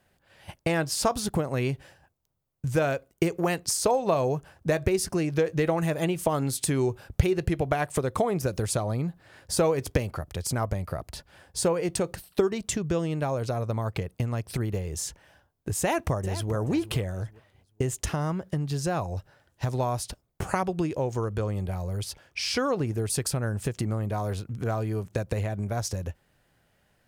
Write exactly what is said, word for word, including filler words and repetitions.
And subsequently, the it went so low that basically the, they don't have any funds to pay the people back for the coins that they're selling. So it's bankrupt. It's now bankrupt. So it took thirty-two billion dollars out of the market in like three days. The sad part sad is where we care is Tom and Gisele have lost probably over a billion dollars. Surely their six hundred fifty million dollars value of, that they had invested.